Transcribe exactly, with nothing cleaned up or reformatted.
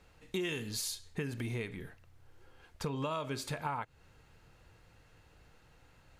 is his behavior. To love is to act.